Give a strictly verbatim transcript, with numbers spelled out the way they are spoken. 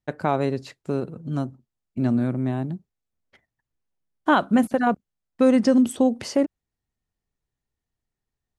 kahveyle çıktığına inanıyorum yani. Ha mesela böyle canım soğuk bir şey